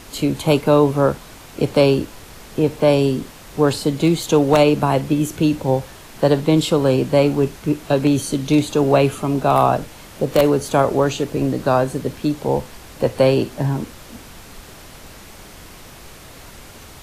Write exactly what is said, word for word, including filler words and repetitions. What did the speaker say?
to take over if they if they were seduced away by these people, that eventually they would be, uh, be seduced away from God, that they would start worshiping the gods of the people that they um,